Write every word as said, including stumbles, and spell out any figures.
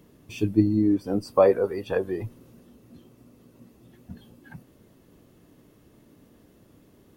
Should be used in spite of H I V.